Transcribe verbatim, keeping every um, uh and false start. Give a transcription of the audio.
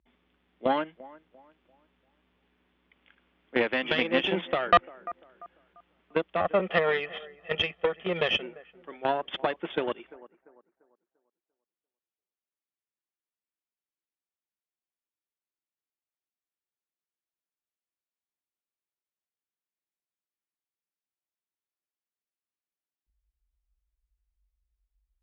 One. We have engine Main ignition start. Liftoff Antares, N G thirteen mission from Wallops Flight Facility.